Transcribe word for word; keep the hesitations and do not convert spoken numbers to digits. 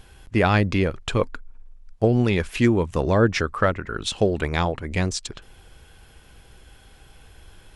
The idea took only a few of the larger creditors holding out against it.